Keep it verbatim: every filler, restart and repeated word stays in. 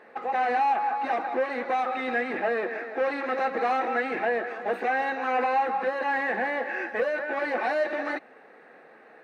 बताया कि अब कोई बाकी नहीं है, कोई मददगार नहीं है। हुसैन आवाज दे रहे हैं, ए कोई है जो